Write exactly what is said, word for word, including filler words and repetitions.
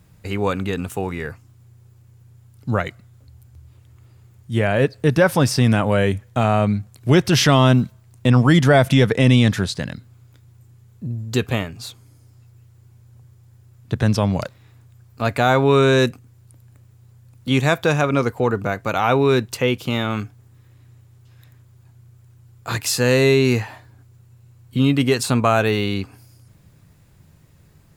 he wasn't getting the full year. Right. Yeah, it, it definitely seemed that way. Um, with Deshaun, in redraft, do you have any interest in him? Depends. Depends on what? Like I would, you'd have to have another quarterback, but I would take him, like say, you need to get somebody